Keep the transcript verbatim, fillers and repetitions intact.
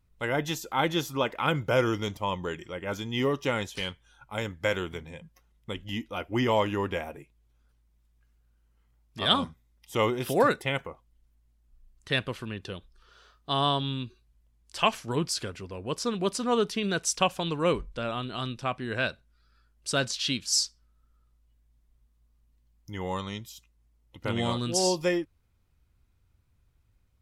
Like, I just, I just, like, I'm better than Tom Brady. Like, as a New York Giants fan, I am better than him. Like, you, like, we are your daddy. Yeah. Um, so it's for it. Tampa. Tampa for me, too. Um, tough road schedule, though. What's an, what's another team that's tough on the road, that on, on top of your head, besides Chiefs? New Orleans. Depending New Orleans. On, well, they...